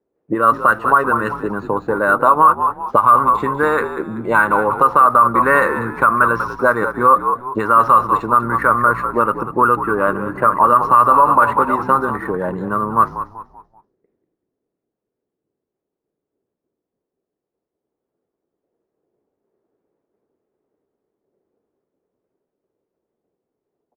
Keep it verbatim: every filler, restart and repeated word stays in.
Biraz saçmaydı Messi'nin sosyal hayatı ama sahanın içinde yani orta sahadan bile mükemmel asistler yapıyor. Ceza sahası dışından mükemmel şutlar atıp gol atıyor yani. Mükemmel. Adam sahada bambaşka bir insana dönüşüyor yani, inanılmaz.